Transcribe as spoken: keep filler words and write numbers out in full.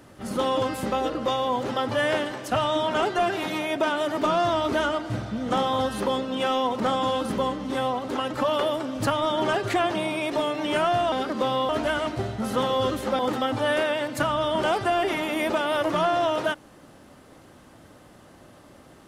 زلف بر باد مده تا ندهی بر بادم، ناز بنیاد ناز بنیاد مکن تا نکنی بنیار بادم، زلف باد مده تا ندهی بر بادم.